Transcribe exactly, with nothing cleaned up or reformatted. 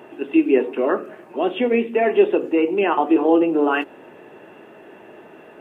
the C V S store. Once you reach there, just update me. I'll be holding the line.